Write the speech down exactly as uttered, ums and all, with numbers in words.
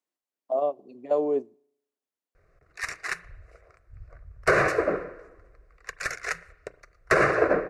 اه بنتجوز.